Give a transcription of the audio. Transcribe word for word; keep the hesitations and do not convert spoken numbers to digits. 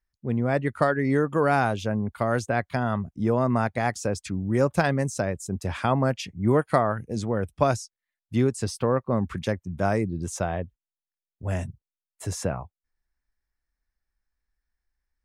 When you add your car to your garage on cars dot com, you'll unlock access to real-time insights into how much your car is worth. Plus, view its historical and projected value to decide when to sell.